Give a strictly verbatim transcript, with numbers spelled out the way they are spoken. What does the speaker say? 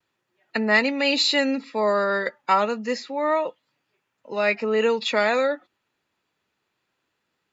an animation for Out of This World, like a little trailer.